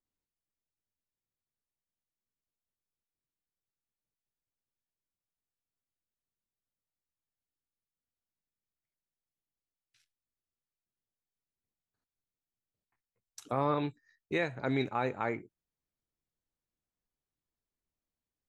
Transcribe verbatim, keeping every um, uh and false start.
Um, yeah, I mean, I I